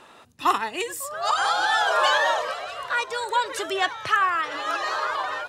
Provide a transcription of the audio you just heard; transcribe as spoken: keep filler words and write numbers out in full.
Pies? Oh, no! I don't want to be a pie.